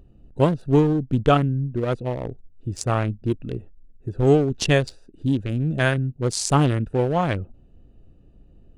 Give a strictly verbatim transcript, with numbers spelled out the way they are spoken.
God's will be done to us all. He sighed deeply, his whole chest heaving, and was silent for a while.